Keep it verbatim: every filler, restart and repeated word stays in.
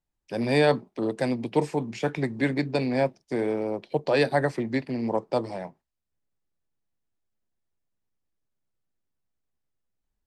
لأن هي ب- كانت بترفض بشكل كبير جدا إن هي ت- تحط أي حاجة في البيت من مرتبها يعني.